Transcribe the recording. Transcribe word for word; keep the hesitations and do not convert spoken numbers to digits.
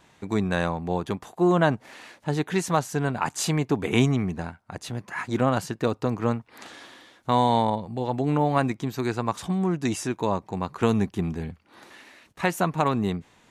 누구 있나요? 뭐 좀 포근한, 사실 크리스마스는 아침이 또 메인입니다. 아침에 딱 일어났을 때 어떤 그런 어 뭐가 몽롱한 느낌 속에서 막 선물도 있을 것 같고 막 그런 느낌들. 팔삼팔오 님,